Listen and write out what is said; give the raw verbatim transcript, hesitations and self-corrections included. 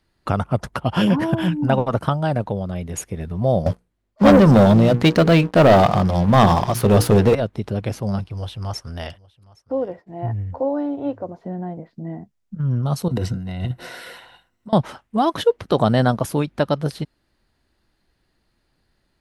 かなとか、あそんなこと考えなくもないですけれども、まあうですでも、あの、やっよね。ていただいたら、あの、まあ、それはそれでやっていただけそうな気もしますね。そうですね。うん。公園いいかもしれないですね。うん、まあそうですね。まあ、ワークショップとかね、なんかそういった形